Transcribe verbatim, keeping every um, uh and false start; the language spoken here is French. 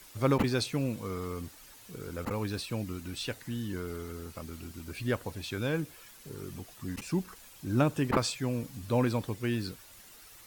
valorisation, euh, euh, la valorisation de, de circuits, euh, enfin de, de, de filières professionnelles, euh, beaucoup plus souple, l'intégration dans les entreprises